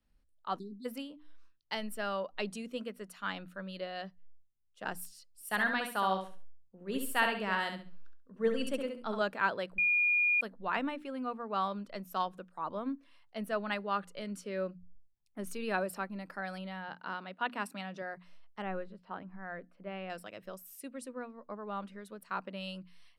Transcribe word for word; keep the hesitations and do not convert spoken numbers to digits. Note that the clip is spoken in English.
I'll be busy. And so I do think it's a time for me to just center, center myself, myself, reset again, really take a, a look at like, like, why am I feeling overwhelmed, and solve the problem. And so when I walked into the studio, I was talking to Carolina, uh, my podcast manager, and I was just telling her today, I was like, I feel super, super over- overwhelmed. Here's what's happening.